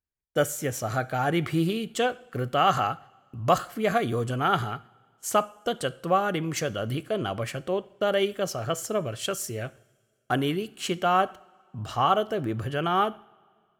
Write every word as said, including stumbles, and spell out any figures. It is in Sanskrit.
तस्य सहकारिभिः च कृताः बह्व्यः योजनाः सप्तचत्वारिंशदधिकनवशतोत्तरैकसहस्रवर्षस्य अनिरीक्षितात् भारतविभजनात्